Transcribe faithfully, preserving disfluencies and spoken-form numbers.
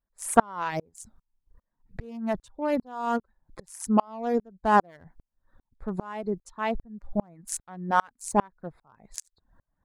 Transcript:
Size. Being a toy dog, the smaller the better, provided type and points are not sacrificed.